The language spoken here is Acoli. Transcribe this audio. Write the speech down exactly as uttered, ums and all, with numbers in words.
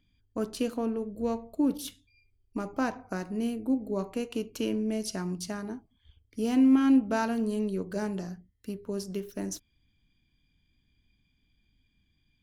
ociko lugwok kuc mapatpat ni gugwokke ki tim me camo cana pien man balo nying Uganda People's Defence